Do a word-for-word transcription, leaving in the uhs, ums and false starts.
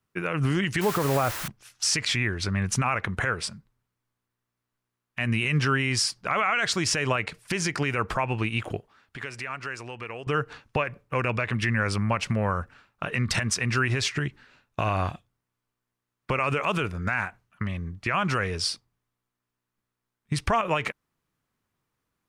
if you look over the last six years, I mean, it's not a comparison. And the injuries, I, I would actually say, like, physically, they're probably equal because DeAndre is a little bit older, but Odell Beckham Junior has a much more uh, intense injury history. Uh, but other other than that, I mean, DeAndre is, he's probably like,